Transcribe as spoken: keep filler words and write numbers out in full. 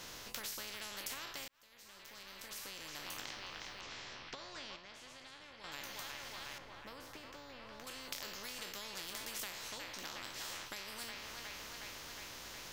persuaded on the topic, there's no point in persuading them on it. Bullying, this is another one. Most people wouldn't agree to bullying, at least I hope not. Right? You wouldn't